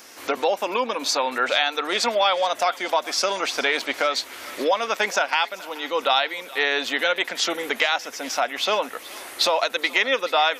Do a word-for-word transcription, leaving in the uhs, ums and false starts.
They're both aluminum cylinders, and the reason why I want to talk to you about these cylinders today is because one of the things that happens when you go diving is you're going to be consuming the gas that's inside your cylinder. So at the beginning of the dive,